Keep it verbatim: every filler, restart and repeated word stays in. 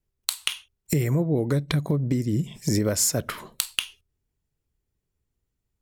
Emu bw'ogattako bbiri ziba ssatu.